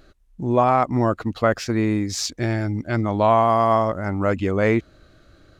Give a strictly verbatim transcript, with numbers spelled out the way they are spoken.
lot more complexities in, in the law and regulation